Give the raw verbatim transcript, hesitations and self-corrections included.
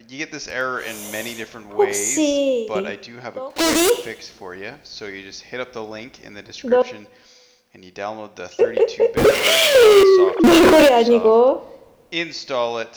You get this error in many different ways, Oopsie. but I do have a quick fix for you. So you just hit up the link in the description and you download the thirty-two bit version of the software. Install it,